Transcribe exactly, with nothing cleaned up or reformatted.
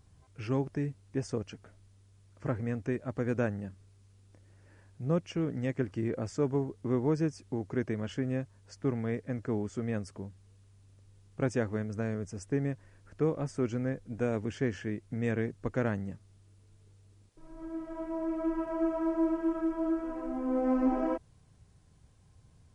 Жоўты пясочак. Фрагменты апавядання. Ноччу некалькі асобаў вывозяць у крытай машыне з турмы эн ка у Суменску. Працягваем знаёміцца з тымі, хто асуджаны да вышэйшай меры пакарання.